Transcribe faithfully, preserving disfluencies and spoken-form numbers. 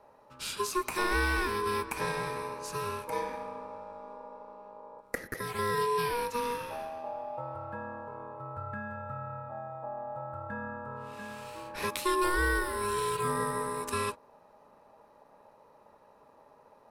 静かな風が心の中秋の